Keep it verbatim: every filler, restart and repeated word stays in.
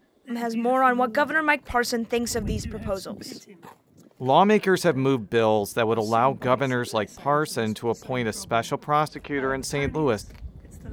has more on what Governor Mike Parson thinks of these proposals. Lawmakers have moved bills that would allow governors like Parson to appoint a special prosecutor in Saint Louis